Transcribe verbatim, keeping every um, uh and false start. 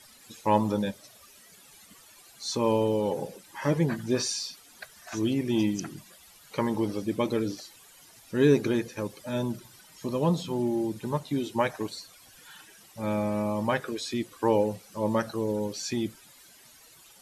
from the net. So having this really coming with the debugger is really great help. And for the ones who do not use Micro uh, Micro C Pro or Micro C